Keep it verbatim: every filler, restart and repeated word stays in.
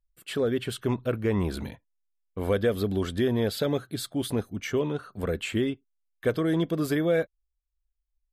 в человеческом организме, вводя в заблуждение самых искусных ученых, врачей, которые, не подозревая